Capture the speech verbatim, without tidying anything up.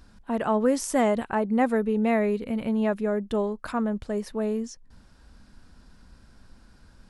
I'd always said I'd never be married in any of your dull, commonplace ways.